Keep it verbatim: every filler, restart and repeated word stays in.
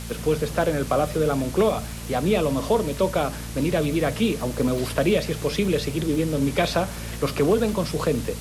después de estar en el Palacio de la Moncloa, y a mí a lo mejor me toca venir a vivir aquí, aunque me gustaría, si es posible, seguir viviendo en mi casa, los que vuelven con su gente,